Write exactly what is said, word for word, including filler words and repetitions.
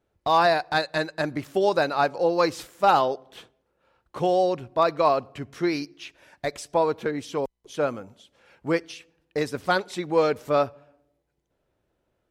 I and, and before then, I've always felt called by God to preach expository sermons, which is a fancy word for